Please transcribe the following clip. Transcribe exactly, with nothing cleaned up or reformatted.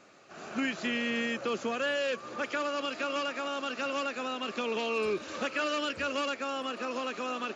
Luisito Suárez acaba de marcar el gol, acaba de marcar el gol, acaba de marcar el gol, acaba de marcar el gol, acaba de marcar el gol, acaba de marcar